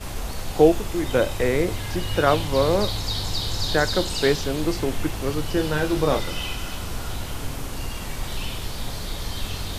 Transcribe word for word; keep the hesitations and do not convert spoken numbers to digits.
колкото и да е, ти трябва всяка песен да се опитваш да ти е най-добрата.